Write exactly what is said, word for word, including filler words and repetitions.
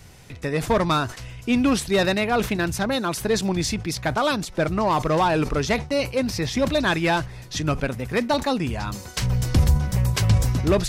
de forma. Indústria denega el finançament als tres municipis catalans per no aprovar el projecte en sessió plenària, sinó per decret d'alcaldia.